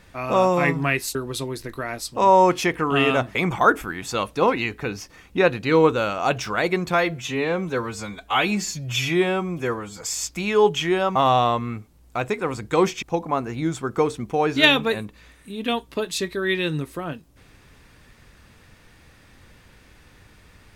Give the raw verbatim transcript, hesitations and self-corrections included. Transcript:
Uh, oh. I, my sir was always the grass one. Oh, Chikorita. Um, Aim hard for yourself, don't you? Because you had to deal with a, a dragon-type gym. There was an ice gym. There was a steel gym. Um, I think there was a ghost Pokemon that used were ghost and poison. Yeah, but and... you don't put Chikorita in the front.